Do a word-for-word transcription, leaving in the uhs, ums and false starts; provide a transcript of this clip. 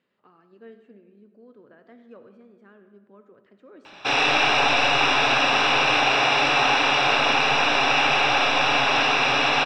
啊，一个人去旅行孤独的，但是有一些你像旅行博主，他就是喜欢